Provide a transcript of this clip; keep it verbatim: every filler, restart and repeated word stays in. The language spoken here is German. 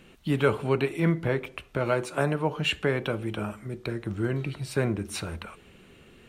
Jedoch wurde Impact bereits eine Woche später wieder mit der gewöhnlichen Sendezeit